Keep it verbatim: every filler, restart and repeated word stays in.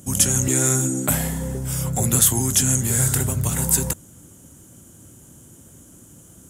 Sfuge mie, onda sfuge mie, treba imparare a